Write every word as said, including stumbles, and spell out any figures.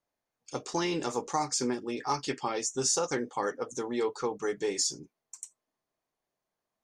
A plain of approximately occupies the southern part of the Rio Cobre basin.